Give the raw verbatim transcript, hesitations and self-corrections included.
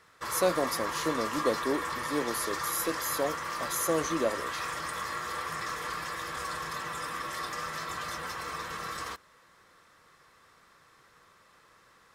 cinquante-cinq chemin du Bateau, zéro sept, sept cents à Saint-Just-d'Ardèche.